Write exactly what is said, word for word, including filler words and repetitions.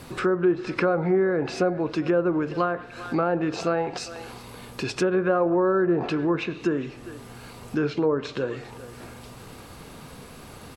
Privileged to come here and assemble together with like-minded saints to study thy word and to worship thee this Lord's Day.